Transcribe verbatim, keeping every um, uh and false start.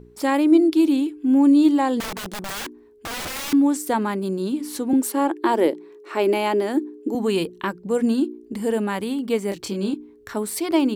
जारिमिनगिरि मुनि लालनि बायदिब्ला, मुगल मुइज जामानीनि सुबुंसार आरो हाइनायानो गुबैयै आकबरनि धोरोमारि गेजेरथिनि खावसे दायनिगिरि।